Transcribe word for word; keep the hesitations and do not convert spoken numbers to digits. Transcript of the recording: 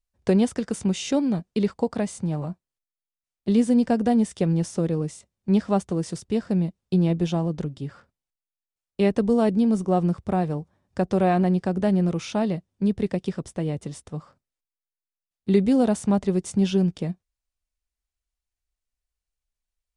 то несколько смущенно и легко краснела. Лиза никогда ни с кем не ссорилась, не хвасталась успехами и не обижала других. И это было одним из главных правил, которые она никогда не нарушала ни при каких обстоятельствах. Любила рассматривать снежинки,